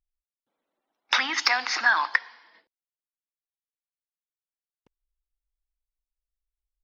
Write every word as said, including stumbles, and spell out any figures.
Please don't smoke.